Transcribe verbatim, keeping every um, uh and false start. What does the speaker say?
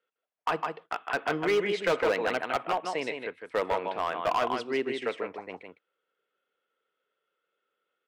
I, I, I'm really, really struggling, struggling, and I've, and I've, I've not, not seen it for, for a long time, but I was really struggling to think,